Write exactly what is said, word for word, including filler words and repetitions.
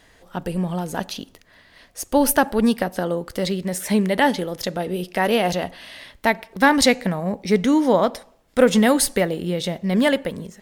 abych mohla začít. Spousta podnikatelů, kteří dnes se jim nedařilo třeba i v jejich kariéře, tak vám řeknou, že důvod, proč neuspěli, je, že neměli peníze.